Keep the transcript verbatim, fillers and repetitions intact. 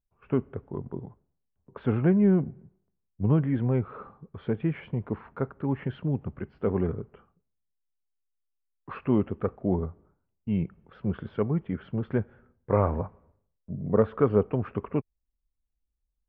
Что это такое было? К сожалению, многие из моих соотечественников как-то очень смутно представляют, что это такое и в смысле событий, и в смысле права. Рассказы о том, что кто-то